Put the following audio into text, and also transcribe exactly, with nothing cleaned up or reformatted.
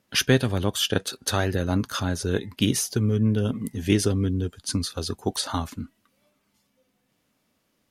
Später war Loxstedt Teil der Landkreise Geestemünde, Wesermünde beziehungsweise Cuxhaven.